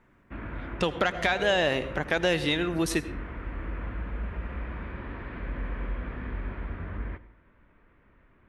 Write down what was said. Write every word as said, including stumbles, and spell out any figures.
Então, para cada, para cada gênero, você...